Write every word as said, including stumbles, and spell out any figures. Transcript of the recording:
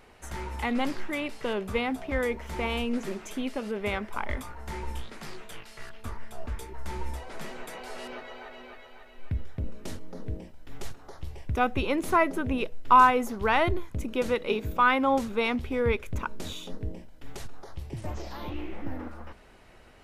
and then create the vampiric fangs and teeth of the vampire. Dot the insides of the eyes red to give it a final vampiric touch.